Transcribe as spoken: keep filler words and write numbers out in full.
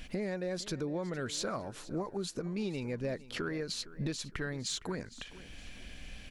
And as to the woman herself, what was the meaning of that curious disappearing squint?